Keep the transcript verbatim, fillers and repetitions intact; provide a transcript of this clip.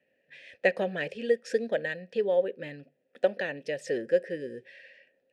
แต่ความหมายที่ลึกซึ้งกว่านั้นที่ Walt Whitman ต้องการจะสื่อก็คือ